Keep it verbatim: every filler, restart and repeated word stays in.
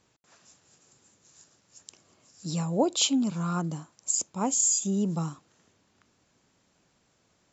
я очень рада спасибо